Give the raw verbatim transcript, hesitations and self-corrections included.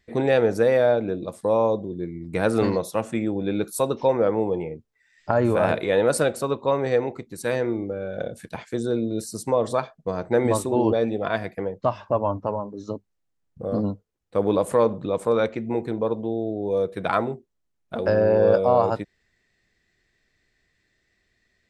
يكون لها مزايا للافراد وللجهاز مم. المصرفي وللاقتصاد القومي عموما يعني. ايوه ايوه. فيعني مثلا الاقتصاد القومي هي ممكن تساهم آه، في تحفيز الاستثمار، صح؟ وهتنمي السوق مظبوط. المالي معاها كمان. صح طبعا طبعا بالظبط. اه. مم. طب والافراد، الافراد اكيد ممكن برضو آه، تدعمه او اه آه، آه،